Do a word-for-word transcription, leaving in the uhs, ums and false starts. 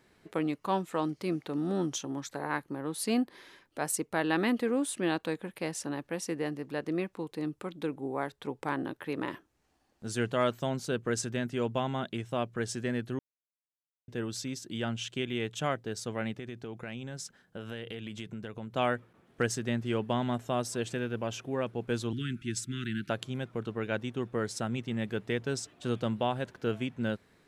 për një konfrontim të mundshëm ushtarak me Rusinë, pasi Parlamenti rus miratoi kërkesën e presidentit Vladimir Putin për dërguar trupa në Krime. Zyrtarët thonë se presidenti Obama i tha presidentit rus të Rusisë janë shkelje e qartë e sovranitetit të Ukrainës dhe e ligjit ndërkombëtar. Presidenti Obama tha se Shtetet e Bashkuara po pezullojnë pjesëmarrjen në takimet për të përgatitur për samitin e G8-s që do të mbahet këtë vit në